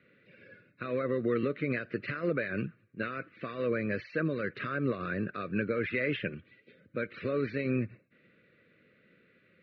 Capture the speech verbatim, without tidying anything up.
However, we're looking at the Taliban not following a similar timeline of negotiation, but closing